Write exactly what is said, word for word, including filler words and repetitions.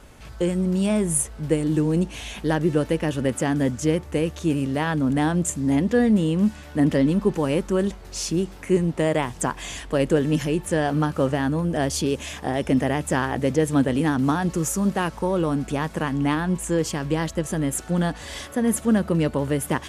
În miez de luni, la Biblioteca Județeană G T Chirileanu Neamț ne întâlnim, ne întâlnim cu poetul și cântăreața. Poetul Mihăiță Macoveanu și cântăreața de jazz Mădălina Mantu sunt acolo în Piatra Neamț și abia aștept să ne spună, să ne spună cum e povestea.